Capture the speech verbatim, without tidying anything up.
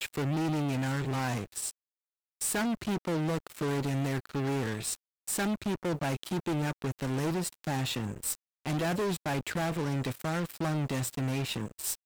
for meaning in our lives. Some people look for it in their careers, some people by keeping up with the latest fashions, and others by traveling to far-flung destinations.